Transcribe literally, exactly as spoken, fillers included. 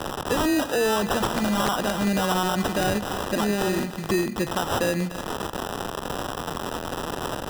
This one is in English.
them, or just from that? I don't really know what I'm to go. Don't know to do the custom.